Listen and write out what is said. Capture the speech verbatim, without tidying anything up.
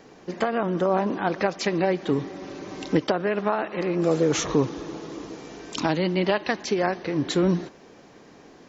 Eltara ondoan alkartzen gaitu, eta berba egingo deusku. Haren irakatziak entzun.